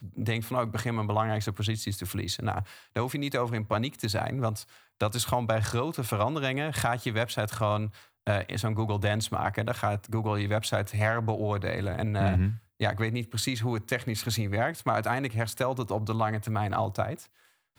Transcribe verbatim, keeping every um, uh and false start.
denkt van... oh, ik begin mijn belangrijkste posities te verliezen. Nou, daar hoef je niet over in paniek te zijn. Want dat is gewoon bij grote veranderingen... gaat je website gewoon uh, in zo'n Google Dance maken. Dan gaat Google je website herbeoordelen. En uh, mm-hmm. ja, ik weet niet precies hoe het technisch gezien werkt... maar uiteindelijk herstelt het op de lange termijn altijd...